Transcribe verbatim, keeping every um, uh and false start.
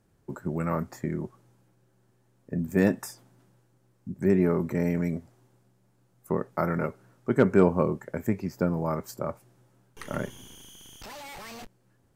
who went on to invent video gaming for, I don't know, look up Bill Hogue. I think he's done a lot of stuff. All right.